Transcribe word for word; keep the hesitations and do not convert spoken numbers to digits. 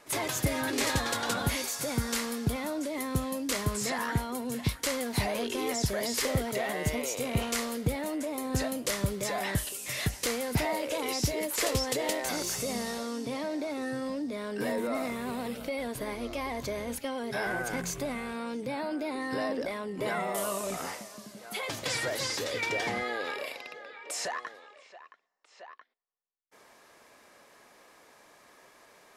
Touchdown now, touchdown, down, down, down, down. Feel free to catch this for that. Touchdown, down, down, down, down. Feel free to catch this for that. Touchdown, down, down, down, down. Feels like I just go down. Touchdown, down, down, down, down. Fresh said that.